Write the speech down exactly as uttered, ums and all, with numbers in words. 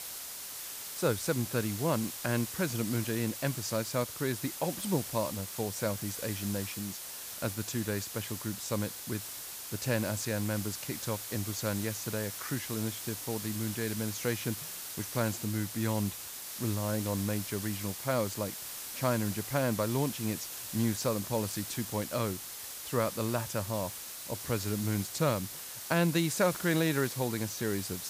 So, seven thirty-one, and President Moon Jae-in emphasised South Korea is the optimal partner for Southeast Asian nations as the two-day special group summit with the ten ASEAN members kicked off in Busan yesterday, a crucial initiative for the Moon Jae-in administration, which plans to move beyond relying on major regional powers like China and Japan by launching its new Southern Policy two point oh throughout the latter half of President Moon's term. And the South Korean leader is holding a series of